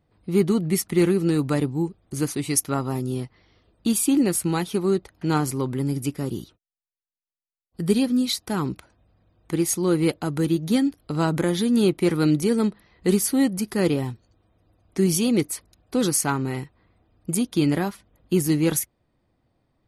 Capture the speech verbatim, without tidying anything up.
ведут беспрерывную борьбу за существование и сильно смахивают на озлобленных дикарей. Древний штамп. При слове «абориген» воображение первым делом рисует дикаря. Туземец — то же самое. Дикий нрав, изуверский